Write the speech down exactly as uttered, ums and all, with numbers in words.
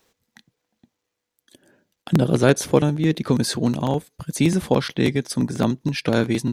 Andererseits fordern wir die Kommission auf, präzise Vorschläge zum gesamten Steuerwesen